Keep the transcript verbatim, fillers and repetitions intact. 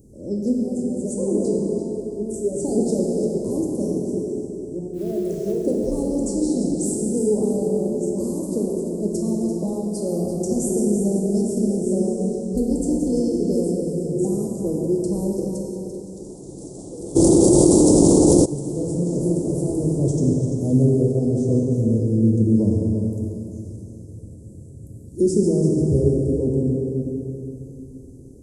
Is Iran prepared to open